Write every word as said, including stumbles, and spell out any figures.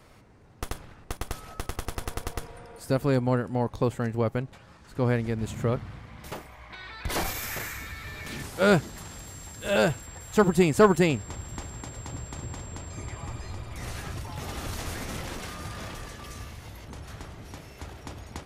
It's definitely a more, more close-range weapon. Let's go ahead and get in this truck. Uh, uh, serpentine, serpentine.